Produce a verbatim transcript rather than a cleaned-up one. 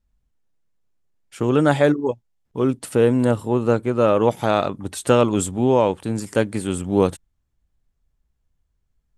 شغلنا حلو. قلت فاهمني اخدها كده اروح. بتشتغل اسبوع وبتنزل تجز اسبوع.